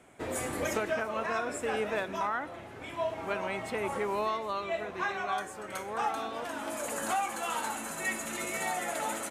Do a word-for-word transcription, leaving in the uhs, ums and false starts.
So come with us, Eve and Mark, when we take you all over the U S and the world.